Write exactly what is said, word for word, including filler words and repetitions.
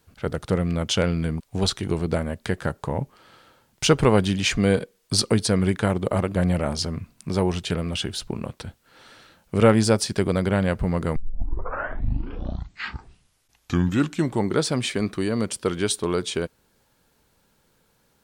redaktorem naczelnym włoskiego wydania Che Caco, przeprowadziliśmy z ojcem Riccardo Argania razem, założycielem naszej wspólnoty. W realizacji tego nagrania pomagał. Tym wielkim kongresem świętujemy czterdziestolecie